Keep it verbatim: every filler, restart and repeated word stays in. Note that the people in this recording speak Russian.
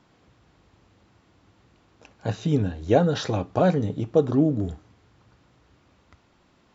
афина я нашла парня и подругу